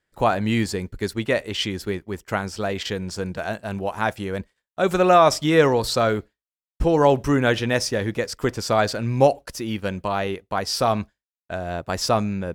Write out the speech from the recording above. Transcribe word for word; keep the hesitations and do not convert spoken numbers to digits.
quite amusing because we get issues with, with translations and uh, and what have you. And over the last year or so, poor old Bruno Genesio, who gets criticised and mocked even by by some uh, by some uh,